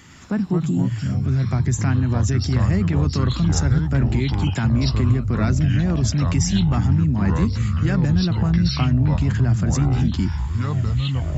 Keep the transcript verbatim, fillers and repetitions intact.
पर होगी। उधर पाकिस्तान ने वाज़ेह किया है कि वो तोरखम सरहद पर गेट की तामीर के लिए पुरज़्म है और उसने किसी बाहमी मुआहदे या बैनुल अक़वामी कानून की खिलाफवर्जी नहीं की।